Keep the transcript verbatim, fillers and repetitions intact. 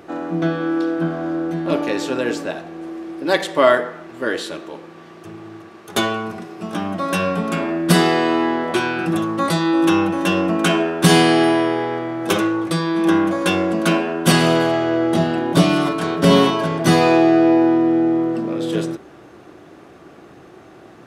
Okay, so there's that. The next part, very simple.